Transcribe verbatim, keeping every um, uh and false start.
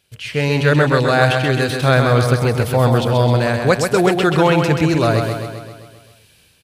change. I remember last year this time I was looking at the Farmer's Almanac. What's the winter going to be like?